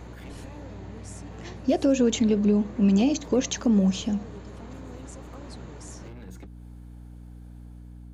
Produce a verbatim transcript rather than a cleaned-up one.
Я тоже очень люблю. У меня есть кошечка Муся.